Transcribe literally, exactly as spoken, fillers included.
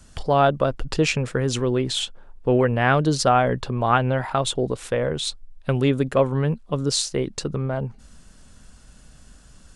applied by petition for his release, but were now desired to mind their household affairs and leave the government of the state to the men.